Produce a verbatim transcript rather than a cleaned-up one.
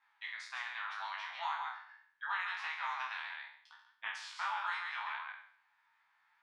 You can stay in there as long as you want. You're ready to take on the day. And smell great doing it.